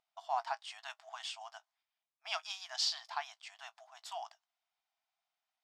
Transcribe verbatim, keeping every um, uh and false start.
话他绝对不会说的，没有意义的事他也绝对不会做的。